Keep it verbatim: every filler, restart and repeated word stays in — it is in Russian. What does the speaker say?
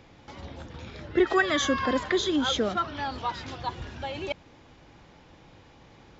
Прикольная шутка, расскажи еще.